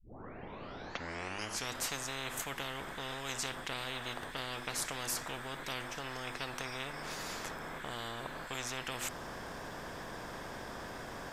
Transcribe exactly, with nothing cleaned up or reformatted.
যাচ্ছে যে ফোটার উইজারটা এডিট কাস্টমাইজ করব, তার জন্য এখান থেকে উইজার্ড অফ